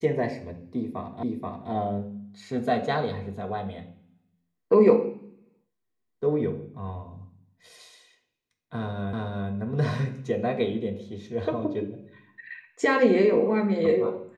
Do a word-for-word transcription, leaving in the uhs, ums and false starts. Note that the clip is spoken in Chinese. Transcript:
现在什么地方？地方，呃，是在家里还是在外面？都有。都有哦。呃呃，能不能简单给一点提示啊？我觉得家里也有，外面也有。